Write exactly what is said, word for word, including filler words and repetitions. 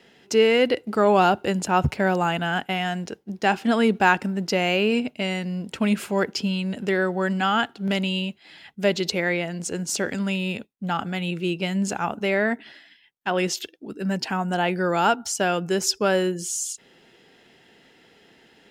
did grow up in South Carolina, and definitely back in the day in twenty fourteen, there were not many vegetarians and certainly not many vegans out there, at least in the town that I grew up. So this was